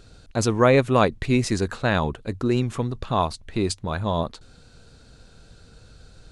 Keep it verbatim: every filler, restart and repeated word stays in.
As a ray of light pierces a cloud, a gleam from the past pierced my heart.